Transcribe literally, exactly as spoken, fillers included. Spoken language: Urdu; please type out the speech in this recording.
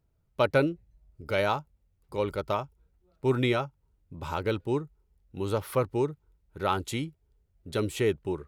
پٹن، گیا، کولکتہ، پورنیہ، بھاگلپور، مظفرپور، رانچی، جمشیدپور